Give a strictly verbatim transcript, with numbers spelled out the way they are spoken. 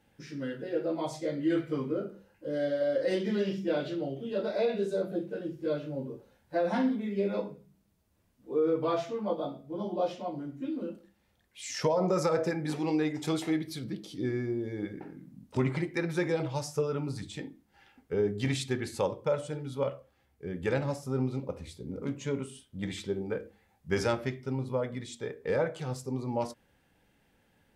Üşümede ya da maskem yırtıldı, e, eldiven ihtiyacım oldu ya da el dezenfektanı ihtiyacım oldu. Herhangi bir yere e, başvurmadan buna ulaşmam mümkün mü? Şu anda zaten biz bununla ilgili çalışmayı bitirdik. E, polikliniklerimize gelen hastalarımız için e, girişte bir sağlık personelimiz var. E, gelen hastalarımızın ateşlerini ölçüyoruz girişlerinde. Dezenfektanımız var girişte. Eğer ki hastamızın maske